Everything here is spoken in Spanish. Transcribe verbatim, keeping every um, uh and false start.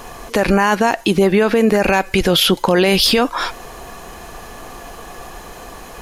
internada y debió vender rápido su colegio